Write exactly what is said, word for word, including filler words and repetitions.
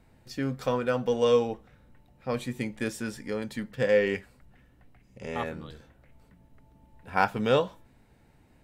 To comment down below how much you think this is going to pay. And half a mil? Half a mil?